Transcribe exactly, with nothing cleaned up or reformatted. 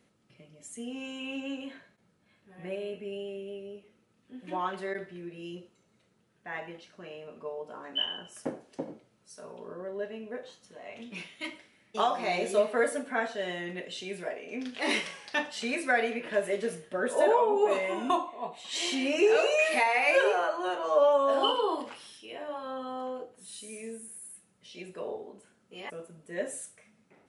Can you see? Right. Maybe. Mm-hmm. Wander Beauty Baggage Claim Gold Eye Mask. So we're living rich today. Okay, so first impression, she's ready. She's ready because it just bursted Ooh. open. She's okay. a little. Oh, cute. She's she's gold. Yeah. So it's a disc